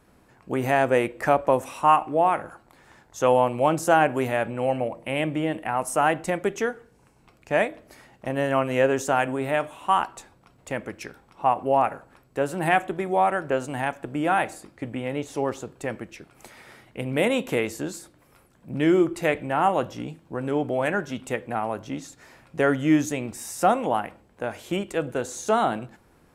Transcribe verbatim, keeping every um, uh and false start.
We have a cup of hot water. So on one side we have normal ambient outside temperature, okay? And then on the other side we have hot temperature, hot water. Doesn't have to be water, doesn't have to be ice. It could be any source of temperature. In many cases, new technology, renewable energy technologies, they're using sunlight, the heat of the sun,